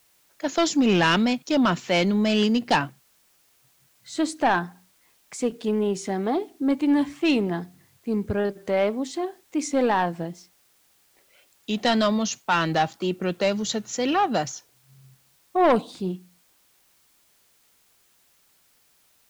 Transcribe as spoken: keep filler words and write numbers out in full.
καθώς μιλάμε και μαθαίνουμε ελληνικά. Σωστά. Ξεκινήσαμε με την Αθήνα, την πρωτεύουσα της Ελλάδας. Ήταν όμως πάντα αυτή η πρωτεύουσα της Ελλάδας? Όχι.